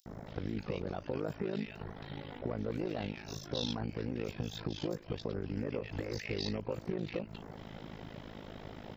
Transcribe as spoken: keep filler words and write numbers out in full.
rico de la población. Cuando llegan son mantenidos en su puesto por el dinero de ese uno por ciento.